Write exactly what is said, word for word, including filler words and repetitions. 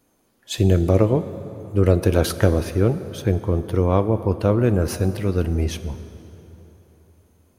Sin embargo, durante la excavación se encontró agua potable en el centro del mismo.